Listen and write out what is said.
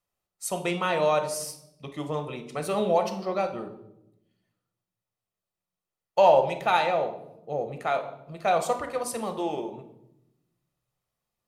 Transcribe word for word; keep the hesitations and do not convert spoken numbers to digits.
são bem maiores do que o Van Vliet, mas é um ótimo jogador. Ó, o Mikael, ó, o Mikael, Mikael, só porque você mandou